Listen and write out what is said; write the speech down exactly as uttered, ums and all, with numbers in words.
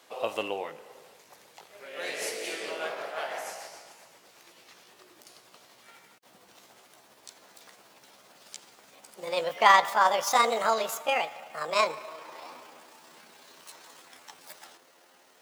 of the Lord. Praise to you, Lord Christ. In the name of God, Father, Son, and Holy Spirit. Amen.